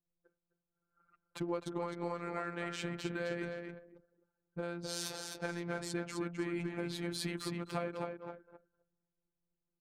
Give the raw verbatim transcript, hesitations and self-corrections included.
to what's going on in our nation today, as any message would be, as you see from the title.